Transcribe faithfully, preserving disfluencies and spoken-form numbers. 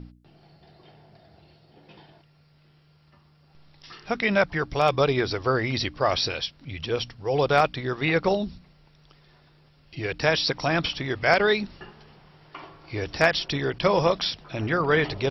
Hooking up your plow buddy is a very easy process. You just roll it out to your vehicle, you attach the clamps to your battery, you attach to your tow hooks, and you're ready to get